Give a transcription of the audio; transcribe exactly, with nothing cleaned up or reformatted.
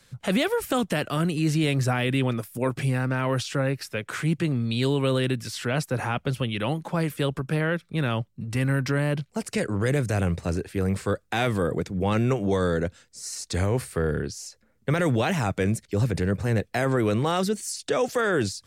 Have you ever felt that uneasy anxiety when the four p.m. hour strikes, the creeping meal-related distress that happens when you don't quite feel prepared? You know, dinner dread. Let's get rid of that unpleasant feeling forever with one word: Stouffer's. No matter what happens, you'll have a dinner plan that everyone loves with Stouffer's.